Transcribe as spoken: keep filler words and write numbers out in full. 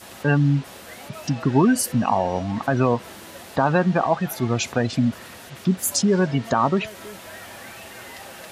ähm, die größten Augen. Also da werden wir auch jetzt drüber sprechen. Gibt es Tiere, die dadurch